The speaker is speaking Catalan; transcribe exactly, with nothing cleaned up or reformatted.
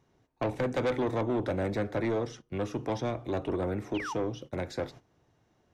El fet d'haver-lo rebut en anys anteriors no suposa l'atorgament forçós en exercici.